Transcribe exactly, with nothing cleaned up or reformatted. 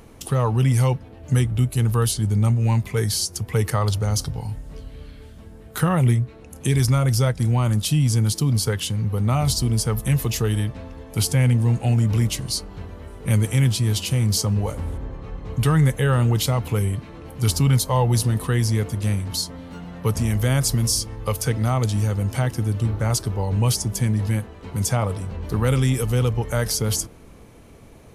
crowd really helped make Duke University the number one place to play college basketball. Currently, it is not exactly wine and cheese in the student section, but non-students have infiltrated the standing room only bleachers, and the energy has changed somewhat. During the era in which I played, the students always went crazy at the games, but the advancements of technology have impacted the Duke basketball must-attend event mentality. The readily available access